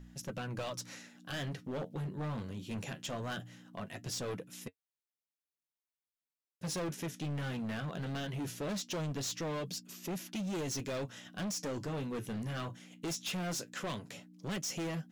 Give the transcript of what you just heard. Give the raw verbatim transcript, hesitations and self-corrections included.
Mister Bangart, and What Went Wrong. You can catch all that on episode fifty. Episode fifty-nine now, and a man who first joined the Strawbs fifty years ago and still going with them now is Chas Cronk. Let's hear